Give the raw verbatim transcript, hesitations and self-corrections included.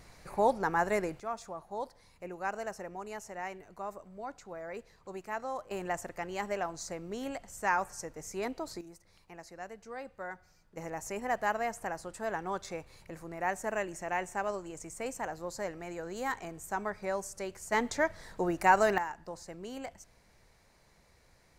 Holt, la madre de Joshua Holt. El lugar de la ceremonia será en Gov Mortuary, ubicado en las cercanías de la once mil South setecientos East, en la ciudad de Draper, desde las seis de la tarde hasta las ocho de la noche. El funeral se realizará el sábado dieciséis a las doce del mediodía en Summerhill Stake Center, ubicado en la doce mil